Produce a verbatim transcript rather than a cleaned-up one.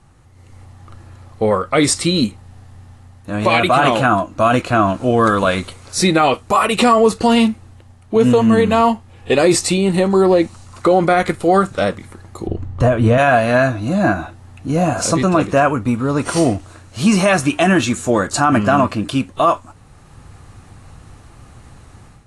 Or Ice-T. Yeah, yeah, body, body count. count. Body count. Or like... See, now if Body Count was playing with mm. them right now, and Ice-T and him were like going back and forth, that'd be freaking cool. That Yeah, yeah, yeah. Yeah, that'd something like that would be really cool. He has the energy for it. Tom mm. McDonald can keep up.